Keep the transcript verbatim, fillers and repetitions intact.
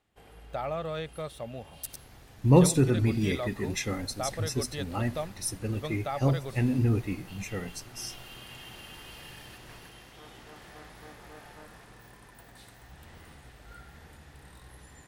Most of the mediated insurances consist in life, disability, health, and annuity insurances.